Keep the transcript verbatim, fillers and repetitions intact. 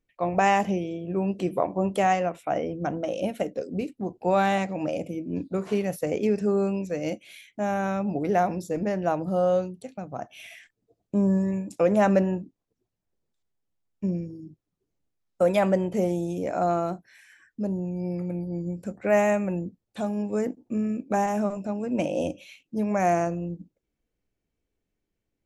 Còn ba thì luôn kỳ vọng con trai là phải mạnh mẽ, phải tự biết vượt qua. Còn mẹ thì đôi khi là sẽ yêu thương, sẽ uh, mũi lòng, sẽ mềm lòng hơn, chắc là vậy. Ừm, ở nhà mình ừm, ở nhà mình thì ờ, mình mình thực ra mình thân với ừm, ba hơn thân với mẹ, nhưng mà